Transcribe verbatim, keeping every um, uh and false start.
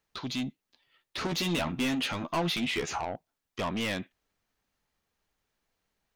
突茎，突茎两边呈凹形血槽，表面